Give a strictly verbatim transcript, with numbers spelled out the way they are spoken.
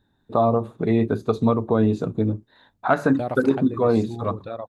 تعرف ايه تستثمره كويس او كده. حاسس ان انت تعرف فادتني تحلل كويس السوق صراحه. وتعرف